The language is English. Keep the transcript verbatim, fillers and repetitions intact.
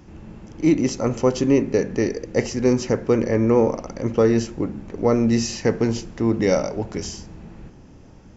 IT is unfortunate that the accidents happen and no employers would want this happens to their workers